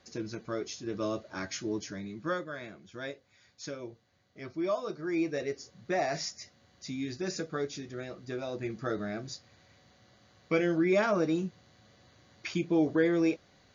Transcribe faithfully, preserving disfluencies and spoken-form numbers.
systems approach to develop actual training programs, right? So if we all agree that it's best to use this approach to de developing programs, but in reality, people rarely